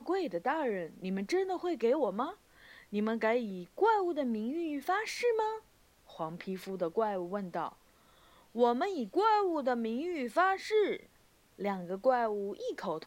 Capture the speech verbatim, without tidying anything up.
贵的大人，你们真的会给我吗？你们敢以怪物的名誉发誓吗？黄皮肤的怪物问道。我们以怪物的名誉发誓。两个怪物异口